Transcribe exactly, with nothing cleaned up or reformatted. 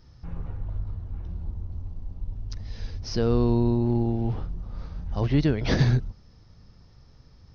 So, how are you doing?